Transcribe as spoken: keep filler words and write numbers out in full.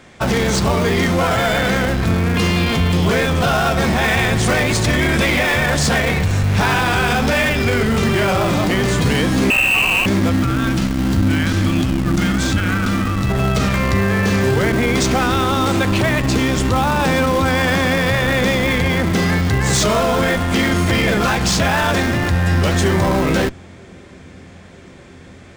His holy word, with loving hands raised to the air, say hallelujah. It's written in the Bible that the Lord will sound when he's come to catch his bride away. So if you feel like shouting, but you won't let